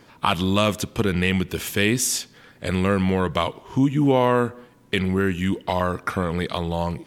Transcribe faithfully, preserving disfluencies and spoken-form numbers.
I'd love to put a name with the face and learn more about who you are and where you are currently along